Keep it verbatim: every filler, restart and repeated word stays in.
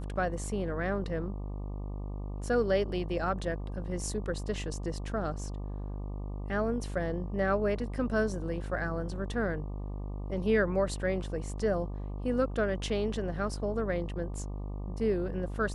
engulfed by the scene around him, so lately the object of his superstitious distrust. Alan's friend now waited composedly for Alan's return, and here, more strangely still, he looked on a change in the household arrangements, due in the first